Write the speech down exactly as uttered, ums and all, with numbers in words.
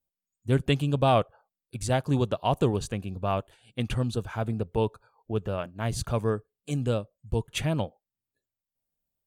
They're thinking about exactly what the author was thinking about in terms of having the book with a nice cover in the book channel.